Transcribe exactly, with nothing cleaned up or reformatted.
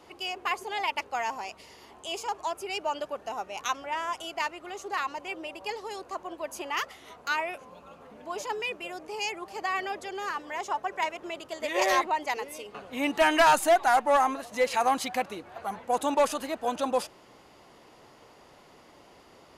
কে personal attack করা হয়, এসব অচিরেই বন্ধ করতে হবে। আমরা এই দাবিগুলো শুধু আমাদের মেডিকেল হয়ে উত্থাপন করছি না, আর বৈষম্যের বিরুদ্ধে রুখে দাঁড়ানোর জন্য আমরা সকল প্রাইভেট মেডিকেলদেরকে আহ্বান জানাচ্ছি। ইন্টার্নরা আছে, তারপর আমাদের যে সাধারণ শিক্ষার্থী প্রথম বর্ষ থেকে পঞ্চম বর্ষ